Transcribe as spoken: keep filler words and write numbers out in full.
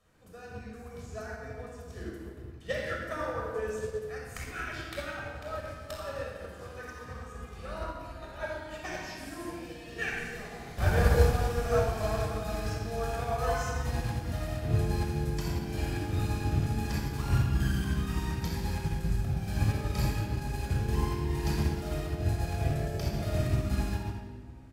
Then you know exactly what to do. Get your power fist and smash that like button until next time is young, and I will catch you next time. I never wanted to help out these more cars.